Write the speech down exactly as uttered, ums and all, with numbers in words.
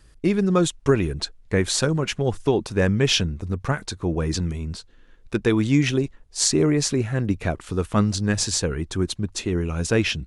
Even the most brilliant gave so much more thought to their mission than the practical ways and means that they were usually seriously handicapped for the funds necessary to its materialization.